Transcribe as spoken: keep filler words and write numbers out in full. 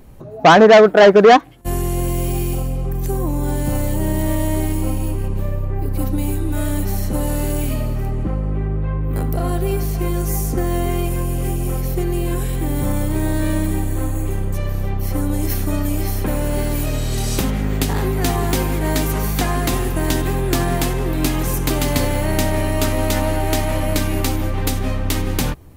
पानी रा ट्राई करिया